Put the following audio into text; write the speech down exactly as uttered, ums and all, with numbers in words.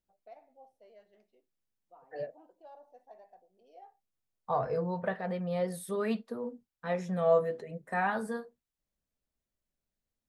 pego você e a gente vai. E quando, que hora você sai da academia? Ó, eu vou pra academia às oito, às nove eu tô em casa.